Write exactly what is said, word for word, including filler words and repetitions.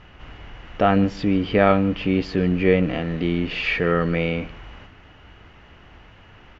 Tan Swie Hian, Chee Soon Juan and Lee Shermay.